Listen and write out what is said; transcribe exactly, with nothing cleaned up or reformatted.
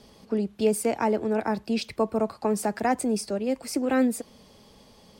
Piese ale unor artiști pop-rock consacrați în istorie, cu siguranță